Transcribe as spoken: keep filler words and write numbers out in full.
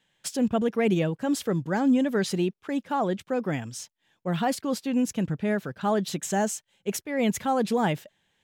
Boston Public Radio comes from Brown University pre-college programs, where high school students can prepare for college success, experience college life,